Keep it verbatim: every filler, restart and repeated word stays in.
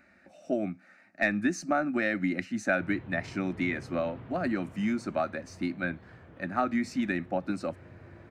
home. And this month where we actually celebrate National Day as well, what are your views about that statement? And how do you see the importance of